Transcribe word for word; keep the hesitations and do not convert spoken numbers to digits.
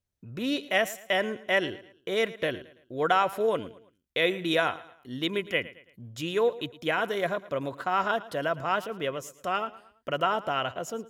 B S N L, Airtel, Vodafone idea limited, Jio इत्यादयः प्रमुखाः चलभाषव्यवस्था प्रदातारः सन्ति।